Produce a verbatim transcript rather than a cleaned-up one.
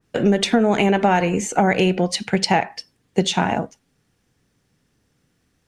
maternal antibodies are able to protect the child.